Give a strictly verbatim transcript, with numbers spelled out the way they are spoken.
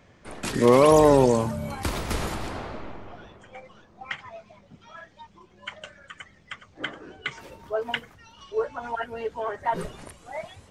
Bro.